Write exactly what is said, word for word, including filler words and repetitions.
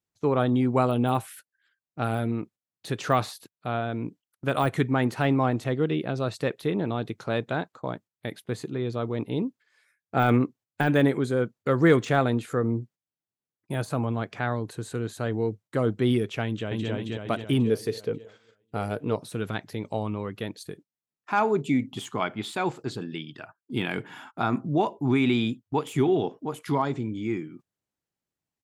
thought I knew well enough um, to trust um, that I could maintain my integrity as I stepped in, and I declared that quite explicitly as I went in. Um, and then it was a, a real challenge from, you know, someone like Carol to sort of say, well, go be a change agent, agent but in the system, uh, not sort of acting on or against it. How would you describe yourself as a leader? You know, um, what really, what's your, what's driving you?